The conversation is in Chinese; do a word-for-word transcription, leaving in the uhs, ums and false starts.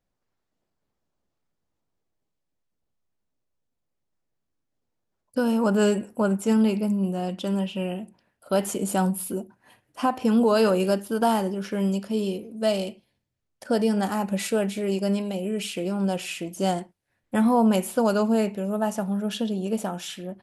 对，我的我的经历跟你的真的是何其相似。它苹果有一个自带的，就是你可以为特定的 app 设置一个你每日使用的时间，然后每次我都会，比如说把小红书设置一个小时，